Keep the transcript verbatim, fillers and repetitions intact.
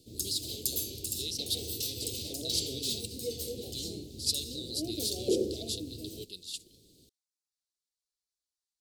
Today's episode will cover what's going on in cyclones, the exposure reduction in the wood industry.